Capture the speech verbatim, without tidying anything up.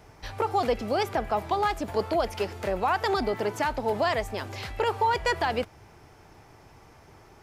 Проходить виставка в Палаці Потоцьких. Триватиме до тридцятого вересня. Приходьте та від...